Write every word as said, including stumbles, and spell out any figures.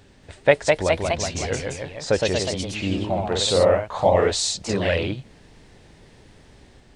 effects plugins here, such as E Q, compressor, chorus, delay.